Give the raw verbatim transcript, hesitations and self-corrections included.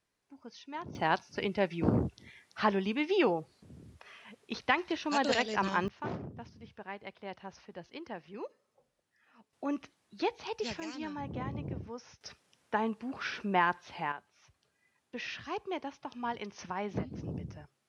Buches Schmerzherz zu interviewen. Hallo liebe Vio, ich danke dir schon mal Hallo, direkt Helena. Am Anfang, dass du dich bereit erklärt hast für das Interview. Und jetzt hätte ich ja, von gerne. dir mal gerne gewusst, dein Buch Schmerzherz. Beschreib mir das doch mal in zwei Sätzen, bitte.